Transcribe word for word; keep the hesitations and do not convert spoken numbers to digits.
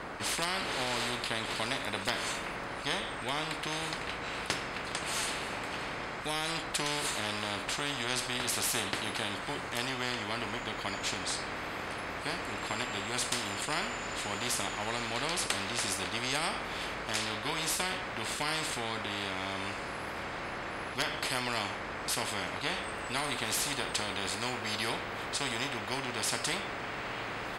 the front, or you can connect at the back. Okay, one, two, one, two, and uh, three U S B is the same. You can put anywhere you want to make the connections. Okay, you connect the U S B in front for these are uh, Avalon models, and this is the D V R. And you go inside to find for the um, web camera software. Okay, now you can see that uh, there's no video, so you need to go to the setting.